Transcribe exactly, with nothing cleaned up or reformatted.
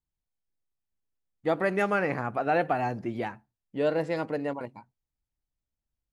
Yo aprendí a manejar, para darle para adelante y ya. Yo recién aprendí a manejar.